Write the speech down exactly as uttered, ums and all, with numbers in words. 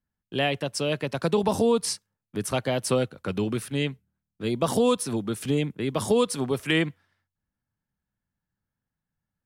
לאה הייתה צועקת, הכדור בחוץ, ויצחק היה צועק, הכדור בפנים, והיא בחוץ, והוא בפנים, והיא בחוץ, והוא בפנים.